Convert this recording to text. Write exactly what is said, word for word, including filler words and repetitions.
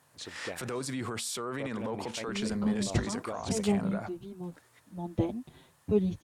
For those of you who are serving in local churches and ministries across Canada.